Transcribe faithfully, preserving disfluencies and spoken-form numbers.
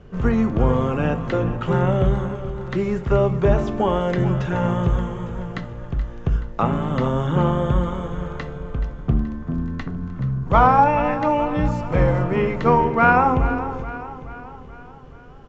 Everyone at the clown, he's the best one in town. Uh-huh. Ride on his merry-go-round.